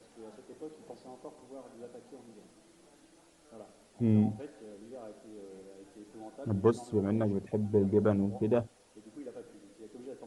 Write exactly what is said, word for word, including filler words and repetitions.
Parce qu'à cette époque, ils pensaient encore pouvoir les attaquer en hiver. Voilà. مم. En fait, euh, l'hiver a été, euh, a été épouvantable. بص بما انك بتحب الجبن وكده